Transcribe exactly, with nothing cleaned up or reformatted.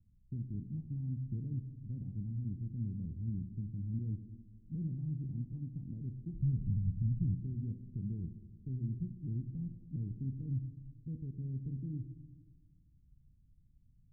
Trên tuyến Bắc Nam phía Đông giai đoạn từ năm hai nghìn không trăm mười bảy đến hai nghìn không trăm hai mươi. Đây là ba dự án quan trọng đã được Quốc hội và Chính phủ phê duyệt chuyển đổi từ hình thức đối tác đầu tư công P P P công tư